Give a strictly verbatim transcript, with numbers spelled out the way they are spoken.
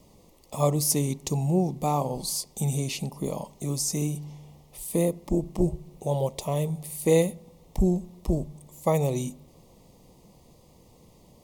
how to say to move vowels in Haitian Creole. You'll say fe pou pou. One more time, fe pou pou. Finally,